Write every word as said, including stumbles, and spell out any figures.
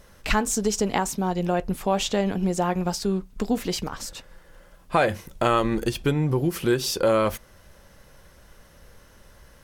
Kannst du dich denn erstmal den Leuten vorstellen und mir sagen, was du beruflich machst? Hi, ähm, ich bin beruflich äh,